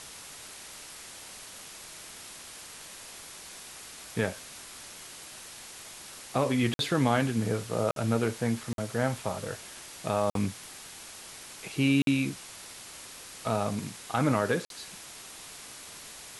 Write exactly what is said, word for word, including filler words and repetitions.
Yeah. Oh, you just reminded me of uh, another thing from my grandfather. Um, he, um, I'm an artist,